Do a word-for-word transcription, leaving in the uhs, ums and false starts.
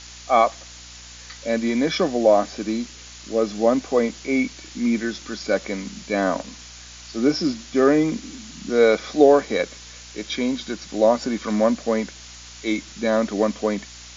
up, and the initial velocity was one point eight meters per second down. So this is during the floor hit. It changed its velocity from one point eight down to one point